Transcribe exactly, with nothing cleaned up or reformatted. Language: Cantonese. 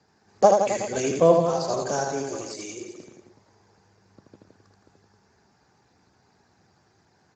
不如你幫下手加啲句子。